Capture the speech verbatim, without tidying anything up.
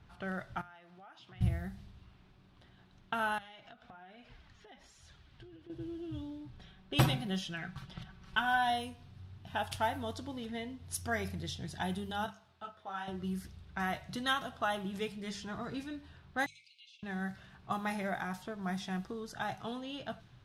After I wash my hair, I apply this leave-in conditioner. I have tried multiple leave-in spray conditioners. I do not apply leave. I do not apply leave-in conditioner or even regular conditioner on my hair after my shampoos. I only apply